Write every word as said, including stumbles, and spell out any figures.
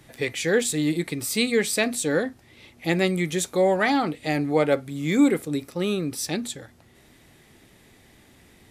picture so you, you can see your sensor, and then you just go around, and what a beautifully cleaned sensor.